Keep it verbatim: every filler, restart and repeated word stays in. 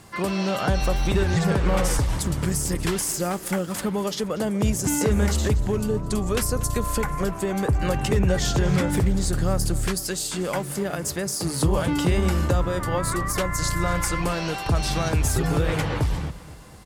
Gründe einfach wieder nicht mitmachst. Du bist der größte Abfall, Raf Camora steht mit einer mieses Image. Big Bullet, du wirst jetzt gefickt mit wem? Mit einer Kinderstimme. Find ich nicht so krass, du fühlst dich hier auf hier, als wärst du so ein King. Dabei brauchst du zwanzig Lines, um meine Punchlines zu bringen.